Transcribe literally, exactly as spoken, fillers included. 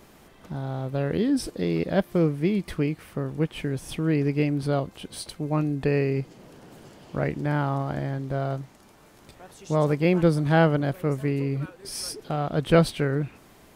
Uh, there is a F O V tweak for Witcher three. The game's out just one day right now, and uh, well, the game doesn't have an F O V uh, adjuster